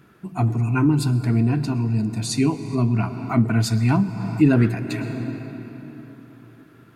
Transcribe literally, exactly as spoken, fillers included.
amb programes encaminats a l'orientació laboral, empresarial i d'habitatge.